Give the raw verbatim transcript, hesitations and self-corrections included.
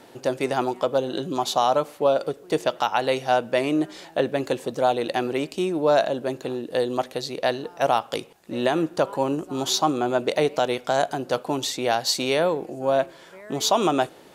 تنفيذها من قبل المصارف، واتفق عليها بين البنك الفيدرالي الأمريكي والبنك المركزي العراقي. لم تكن مصممة بأي طريقة أن تكون سياسية ومصممة